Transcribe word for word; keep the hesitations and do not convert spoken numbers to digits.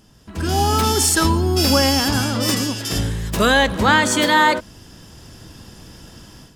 Go so well, but why should I